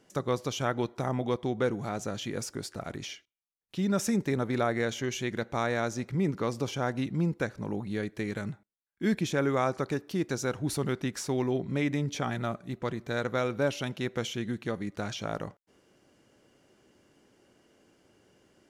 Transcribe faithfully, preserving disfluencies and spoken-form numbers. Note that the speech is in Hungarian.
a gazdaságot támogató beruházási eszköztár is. Kína szintén a világelsőségre pályázik mind gazdasági, mind technológiai téren. Ők is előálltak egy kétezer-huszonötig szóló Made in China ipari tervvel versenyképességük javítására.